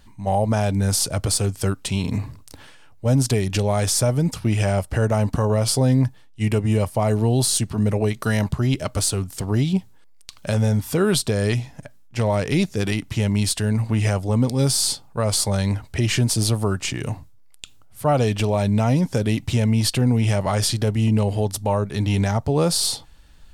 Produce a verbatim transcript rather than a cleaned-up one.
Mall Madness episode thirteen. Wednesday, July seventh, we have Paradigm Pro Wrestling U W F I Rules Super Middleweight Grand Prix episode three. And then Thursday, July eighth at eight p.m. Eastern, we have Limitless Wrestling Patience is a Virtue. Friday, July ninth at eight p.m. Eastern, we have I C W No Holds Barred Indianapolis.